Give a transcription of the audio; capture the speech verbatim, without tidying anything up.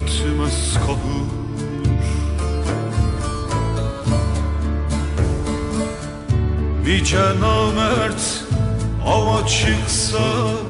Tymmes kavur nice namert ava çıksa